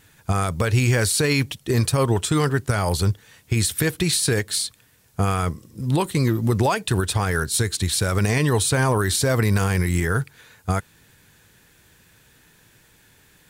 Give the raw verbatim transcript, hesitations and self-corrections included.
uh, but he has saved in total two hundred thousand dollars. He's fifty-six, uh, looking, would like to retire at sixty-seven. Annual salary seventy-nine a year. Uh,